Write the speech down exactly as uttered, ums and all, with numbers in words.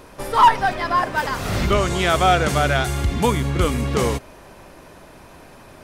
Soy Doña Bárbara. Doña Bárbara, muy pronto.